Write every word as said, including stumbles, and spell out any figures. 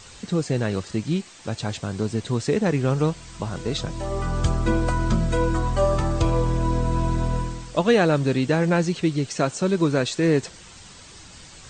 توسعه نیافتگی و چشمانداز توسعه در ایران را با هم بشنویم. آقای علمداری، در نزدیک به صد سال گذشته